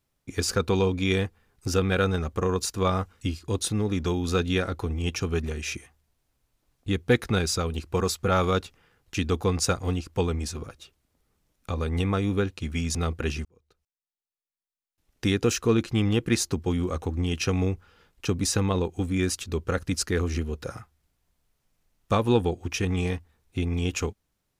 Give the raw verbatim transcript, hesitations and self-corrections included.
eschatológie, zamerané na proroctvá, ich odsunuli do úzadia ako niečo vedľajšie. Je pekné sa o nich porozprávať, či dokonca o nich polemizovať, ale nemajú veľký význam pre život. Tieto školy k ním nepristupujú ako k niečomu, čo by sa malo uviesť do praktického života. Pavlovo učenie je niečo